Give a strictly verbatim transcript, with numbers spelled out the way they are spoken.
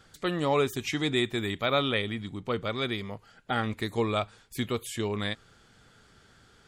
spagnolo e se ci vedete dei paralleli di cui poi parleremo anche con la situazione